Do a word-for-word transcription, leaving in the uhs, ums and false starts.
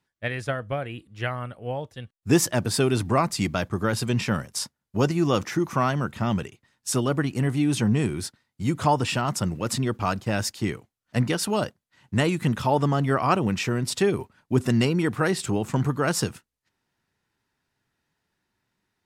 That is our buddy, John Walton. This episode is brought to you by Progressive Insurance. Whether you love true crime or comedy, celebrity interviews or news, you call the shots on what's in your podcast queue. And guess what? Now you can call them on your auto insurance too with the Name Your Price tool from Progressive.